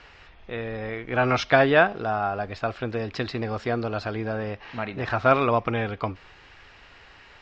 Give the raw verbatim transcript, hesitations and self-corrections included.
Eh, Granovskaya, la, la que está al frente del Chelsea negociando la salida de, de Hazard, lo va a poner con